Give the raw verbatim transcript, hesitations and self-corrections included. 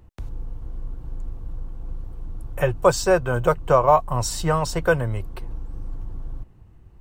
Elle possède un doctorat en sciences économiques.